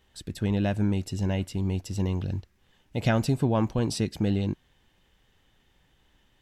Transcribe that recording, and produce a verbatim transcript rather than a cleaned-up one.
It's between eleven metres and eighteen metres in England, accounting for one point six million